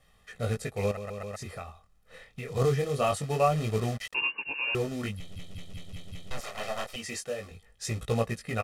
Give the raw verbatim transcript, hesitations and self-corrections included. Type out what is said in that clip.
na řece Colorado sychá. Je ohroženo zásobování vodou milionů lidí. Systémy symptomaticky